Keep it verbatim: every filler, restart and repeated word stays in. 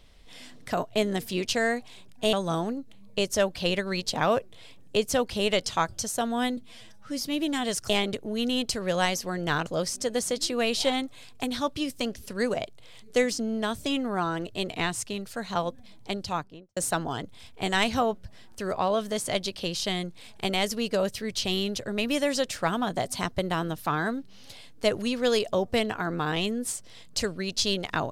in the future and alone, it's okay to reach out. It's okay to talk to someone who's maybe not as close. And we need to realize we're not close to the situation and help you think through it. There's nothing wrong in asking for help and talking to someone. And I hope through all of this education and as we go through change, or maybe there's a trauma that's happened on the farm, that we really open our minds to reaching out.